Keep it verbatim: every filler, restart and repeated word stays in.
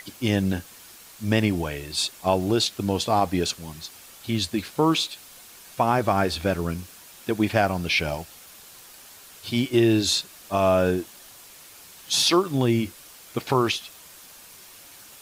in many ways. I'll list the most obvious ones. He's the first Five Eyes veteran that we've had on the show. He is uh, certainly the first